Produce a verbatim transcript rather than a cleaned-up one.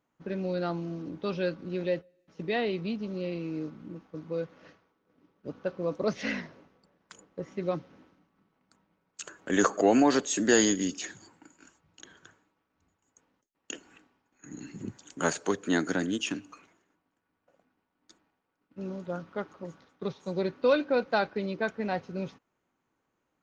Напрямую нам тоже являть себя и видение, и, ну, как бы вот такой вопрос. Спасибо. Легко может себя явить. Господь не ограничен. Ну да, как просто он говорит, только так и никак иначе. Потому что